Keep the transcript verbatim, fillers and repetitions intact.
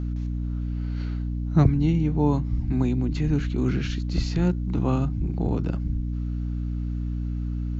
а мне его моему дедушке уже шестьдесят два года